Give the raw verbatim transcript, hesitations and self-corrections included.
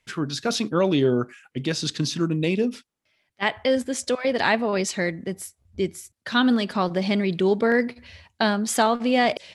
we were discussing earlier, I guess, is considered a native? That is the story that I've always heard. It's it's commonly called the Henry Dulberg um, salvia.